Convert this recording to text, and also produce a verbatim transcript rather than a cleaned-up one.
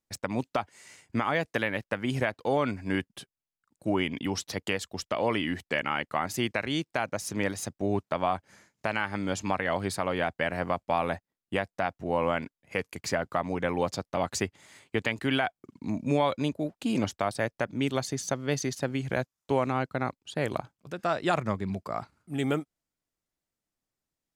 Mutta mä ajattelen, että vihreät on nyt kuin just se keskusta oli yhteen aikaan. Siitä riittää tässä mielessä puhuttavaa. Tänäänhän myös Maria Ohisalo jää perhevapaalle, jättää puolueen hetkeksi aikaa muiden luotsattavaksi. Joten kyllä mua niin kuin kiinnostaa se, että millaisissa vesissä vihreät tuona aikana seilaa. Otetaan Jarnokin mukaan. Niin mä